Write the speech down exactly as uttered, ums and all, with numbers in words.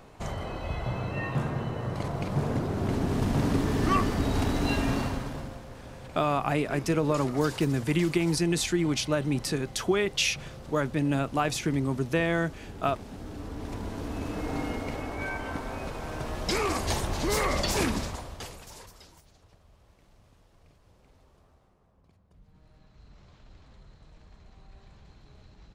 Uh, I, I did a lot of work in the video games industry, which led me to Twitch, where I've been uh, live streaming over there. Uh,